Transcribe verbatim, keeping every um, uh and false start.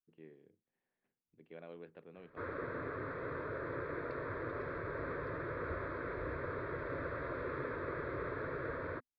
que, de que van a volver a estar de nuevo mi familia.